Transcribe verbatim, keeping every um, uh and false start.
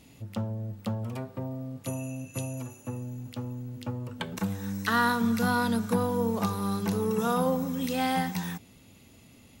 I'm gonna go on the road, yeah.